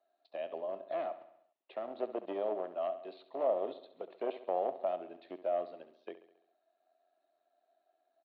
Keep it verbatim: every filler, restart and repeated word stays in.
standalone app. Terms of the deal were not disclosed, but Fishbowl, founded in two thousand six,